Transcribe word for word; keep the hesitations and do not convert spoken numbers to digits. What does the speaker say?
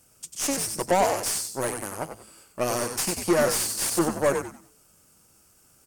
she's the boss right now. Uh, T P S still running